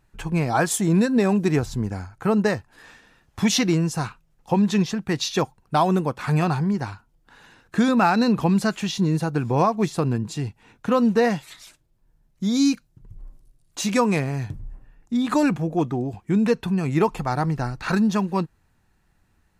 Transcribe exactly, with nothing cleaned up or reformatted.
통해 알 수 있는 내용들이었습니다. 그런데 부실 인사, 검증 실패 지적 나오는 거 당연합니다. 그 많은 검사 출신 인사들 뭐하고 있었는지. 그런데 이 지경에 이걸 보고도 윤 대통령 이렇게 말합니다. 다른 정권